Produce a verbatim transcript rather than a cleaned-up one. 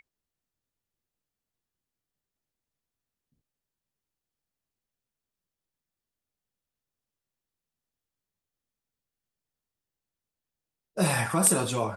Eh, qua se la gioca.